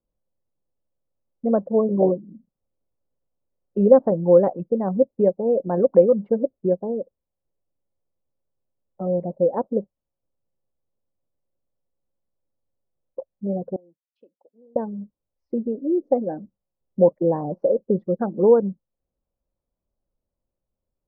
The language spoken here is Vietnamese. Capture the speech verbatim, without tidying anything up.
Nhưng mà thôi ngồi ý là phải ngồi lại đến khi nào hết việc ấy, mà lúc đấy còn chưa hết việc ấy. Ờ, là thấy áp lực nên là thôi chị cũng đang suy nghĩ xem là một là sẽ từ chối thẳng luôn.